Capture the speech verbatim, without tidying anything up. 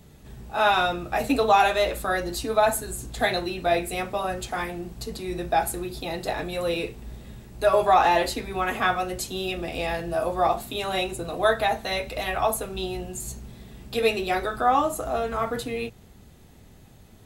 Um, I think a lot of it for the two of us is trying to lead by example and trying to do the best that we can to emulate the overall attitude we want to have on the team and the overall feelings and the work ethic. And it also means giving the younger girls an opportunity